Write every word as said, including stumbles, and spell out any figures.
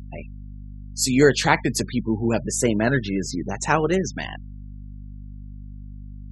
So you're attracted to people who have the same energy as you. That's how it is, man.